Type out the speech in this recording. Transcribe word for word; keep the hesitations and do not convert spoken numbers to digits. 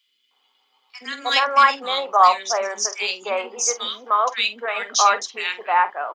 And unlike, and unlike many ball players of his day, he didn't smoke, drink, or chew tobacco.